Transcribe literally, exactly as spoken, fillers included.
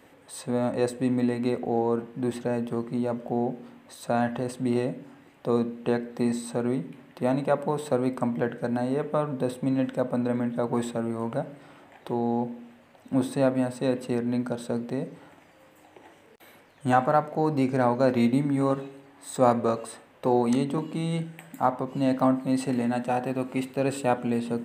S B मिलेंगे और दूसरा है जो कि आपको साठ एस बी है। तो टेक दिस सर्वे, तो यानी कि आपको सर्वे कंप्लीट करना है ये, पर दस मिनट का पंद्रह मिनट का कोई सर्वे होगा, तो उससे आप यहाँ से अच्छी अर्निंग कर सकते हैं। यहाँ पर आपको दिख रहा होगा रिडीम योर स्वैप बक्स। तो ये जो कि आप अपने अकाउंट में इसे लेना चाहते हैं तो किस तरह से आप ले सकते